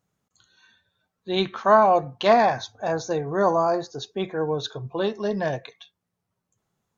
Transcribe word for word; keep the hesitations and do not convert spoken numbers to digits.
The crowd gasped as they realized the speaker was completely naked.